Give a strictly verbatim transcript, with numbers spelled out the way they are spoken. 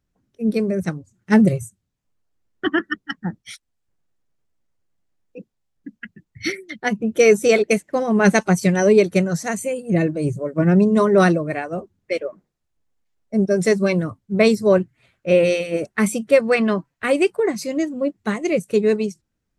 ¿En quién pensamos? Andrés. Así que sí, el que es como más apasionado y el que nos hace ir al béisbol. Bueno, a mí no lo ha logrado, pero entonces, bueno, béisbol. Eh, así que bueno, hay decoraciones muy padres que yo he visto.